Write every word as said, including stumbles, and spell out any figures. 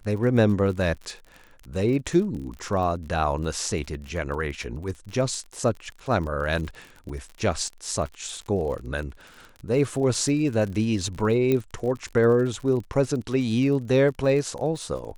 They remember that they too trod down a sated generation with just such clamor and with just such scorn, and they foresee that these brave torch-bearers will presently yield their place also.